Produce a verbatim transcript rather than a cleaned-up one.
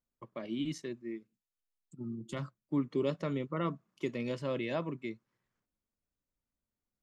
los países, de de muchas culturas también para que tenga esa variedad, porque